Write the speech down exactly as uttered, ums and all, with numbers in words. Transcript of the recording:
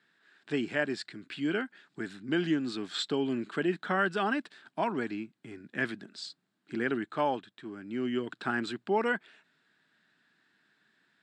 They had his computer, with millions of stolen credit cards on it, already in evidence. He later recalled to a New York Times reporter,